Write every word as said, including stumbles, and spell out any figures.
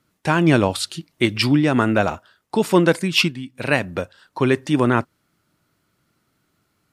Tania Loschi e Giulia Mandalà, cofondatrici di R E B, collettivo nato